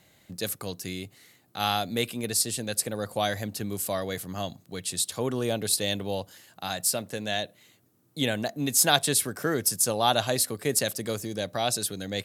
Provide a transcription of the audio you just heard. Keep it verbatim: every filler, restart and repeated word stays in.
difficulty uh, making a decision that's going to require him to move far away from home, which is totally understandable. Uh, it's something that, you know, it's not just recruits. It's a lot of high school kids have to go through that process when they're making